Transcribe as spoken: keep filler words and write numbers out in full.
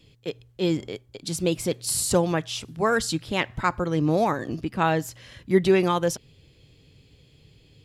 it, it, it just makes it so much worse. You can't properly mourn because you're doing all this